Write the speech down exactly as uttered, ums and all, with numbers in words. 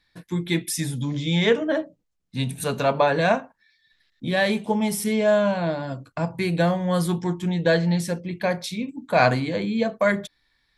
porque preciso de um dinheiro, né? A gente precisa trabalhar. E aí comecei a, a pegar umas oportunidades nesse aplicativo, cara. E aí, a partir